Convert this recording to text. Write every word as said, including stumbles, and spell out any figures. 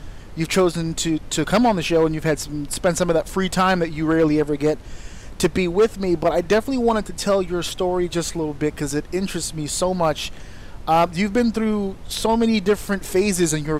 you've chosen to, to come on the show, and you've had some spend some of that free time that you rarely ever get to be with me. But I definitely wanted to tell your story just a little bit because it interests me so much. Uh, you've been through so many different phases in your